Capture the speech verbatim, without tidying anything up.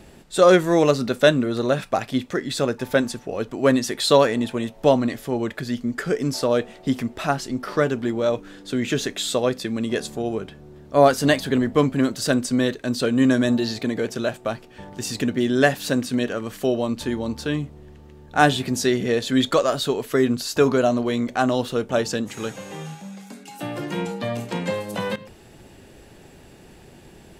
So overall, as a defender, as a left back, he's pretty solid defensive wise, but when it's exciting is when he's bombing it forward, because he can cut inside, he can pass incredibly well, so he's just exciting when he gets forward. Alright, so next we're going to be bumping him up to centre mid, and so Nuno Mendes is going to go to left back. This is going to be left centre mid of a four one two one two. As you can see here, so he's got that sort of freedom to still go down the wing and also play centrally.